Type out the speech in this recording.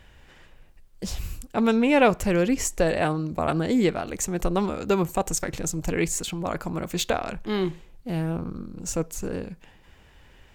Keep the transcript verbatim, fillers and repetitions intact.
ja, men mer av terrorister än bara naiva liksom, utan de, de uppfattas verkligen som terrorister som bara kommer och förstör. Mm. Um, så att